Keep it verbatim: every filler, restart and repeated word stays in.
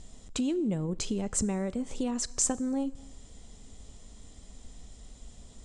"Do you know T X Meredith?" he asked suddenly.